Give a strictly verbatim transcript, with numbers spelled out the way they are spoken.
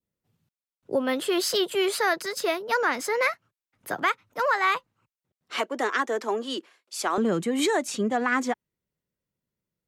我们去戏剧社之前要暖身啊！走吧，跟我来。还不等阿德同意，小柳就热情地拉着